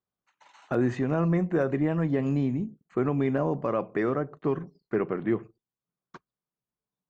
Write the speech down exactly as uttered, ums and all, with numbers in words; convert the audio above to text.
Adicionalmente, Adriano Giannini fue nominado para Peor Actor, pero perdió.